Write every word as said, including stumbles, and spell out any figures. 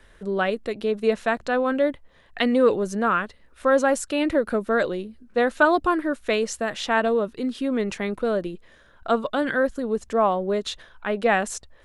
The light that gave the effect, I wondered, and knew it was not, for as I scanned her covertly, there fell upon her face that shadow of inhuman tranquillity, of unearthly withdrawal which, I guessed,